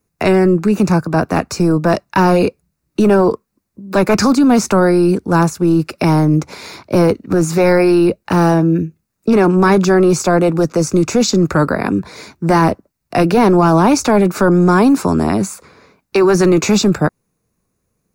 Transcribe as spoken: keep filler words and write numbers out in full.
and we can talk about that too. But I, you know, like I told you my story last week, and it was very, um, you know, my journey started with this nutrition program that, again, while I started for mindfulness, it was a nutrition program.